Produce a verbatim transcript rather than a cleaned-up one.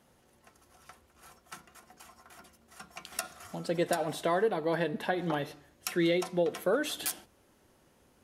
Once I get that one started, I'll go ahead and tighten my three eighths bolt first.